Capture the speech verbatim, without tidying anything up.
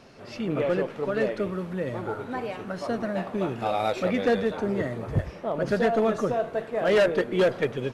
Sì, ma qual è, qual è il tuo problema? Ma stai tranquillo. Ma chi ti ha detto niente? No, ma ti ho detto qualcosa? Ma io a te, io a te ti ho detto